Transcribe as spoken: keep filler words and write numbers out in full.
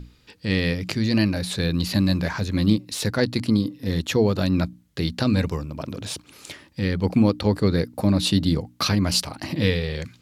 えー、きゅうじゅうねんだい末にせんねんだい初めに世界的に、えー、超話題になっていたメルボルンのバンドです。えー、僕も東京でこの シーディー を買いました。えー